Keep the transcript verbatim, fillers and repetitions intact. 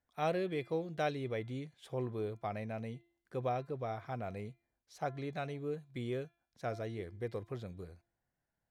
आरो बेखौ दालि बायदि झलबो बानायनानै गोबा गोबा हानानै साग्लिनानैबो बेयो जाजायो बेदरफोरजोंबो।